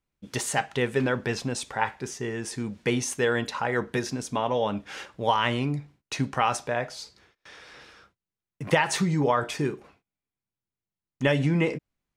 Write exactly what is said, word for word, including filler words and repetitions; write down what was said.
deceptive in their business practices, who base their entire business model on lying to prospects. That's who you are too. Now, you